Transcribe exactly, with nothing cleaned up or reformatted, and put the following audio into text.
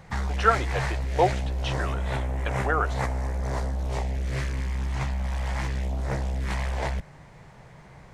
The journey had been most cheerless and wearisome.